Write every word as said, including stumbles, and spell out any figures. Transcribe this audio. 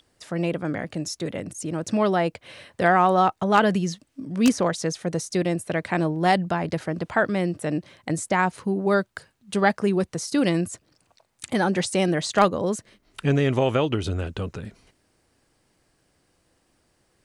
for Native American students. You know, it's more like there are a lot, a lot of these resources for the students that are kind of led by different departments and, and staff who work directly with the students and understand their struggles. And they involve elders in that, don't they?